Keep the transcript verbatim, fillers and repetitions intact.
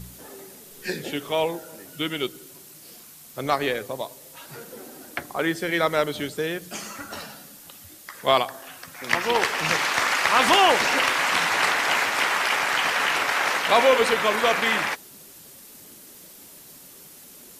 Monsieur Kroll, deux minutes. En arrière, ça va. Allez, serrez la main à Monsieur Steve. Voilà. Bravo. Bravo. Bravo, Monsieur Kroll, je vous en prie.